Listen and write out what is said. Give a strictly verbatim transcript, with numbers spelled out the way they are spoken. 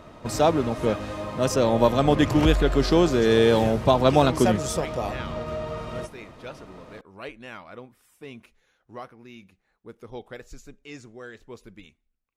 Le sable, donc euh, là, ça, on va vraiment découvrir quelque chose et on part vraiment à l'inconnu. Ça ne sort pas. Right now, I don't think Rocket League with the whole credit system is where it's supposed to be.